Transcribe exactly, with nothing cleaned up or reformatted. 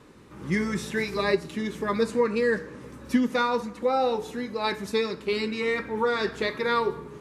Used Street Glides to choose from. This one here, two thousand twelve Street Glide for sale in Candy Apple Red. Check it out.